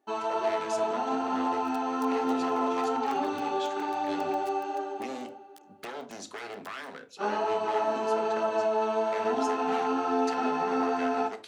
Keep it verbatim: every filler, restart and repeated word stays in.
Panthers are the largest hospitality industry. And we build these great environments, right? We build these hotels, and they're just like, no, tell me more about that.